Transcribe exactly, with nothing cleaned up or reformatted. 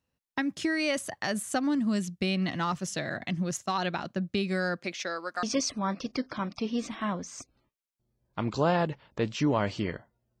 I'm curious, as someone who has been an officer and who has thought about the bigger picture regarding... I just wanted to come to his house. I'm glad that you are here.